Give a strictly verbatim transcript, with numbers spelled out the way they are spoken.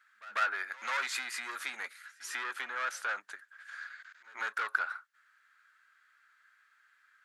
Vale, no, y sí, sí define, sí define bastante. Me toca.